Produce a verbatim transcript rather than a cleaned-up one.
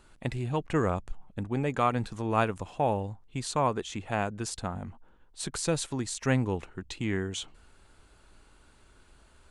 And he helped her up, and when they got into the light of the hall, he saw that she had, this time, successfully strangled her tears.